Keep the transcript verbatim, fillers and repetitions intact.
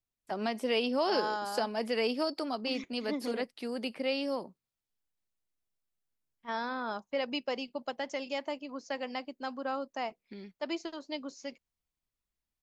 समझ रही हो? हाँ। समझ रही हो तुम अभी इतनी बदसूरत क्यों दिख रही हो? हाँ, फिर अभी परी को पता चल गया था कि गुस्सा करना कितना बुरा होता है। हम्म। तभी से उसने गुस्से